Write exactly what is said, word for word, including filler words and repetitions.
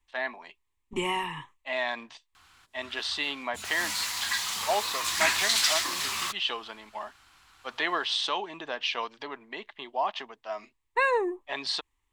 family. Yeah. And and just seeing my parents also, my parents aren't into T V shows anymore, but they were so into that show that they would make me watch it with them. And so